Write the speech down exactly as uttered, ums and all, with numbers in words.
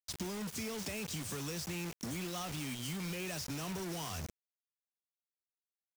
Spoonfield, thank you for listening. We love you. You made us number one.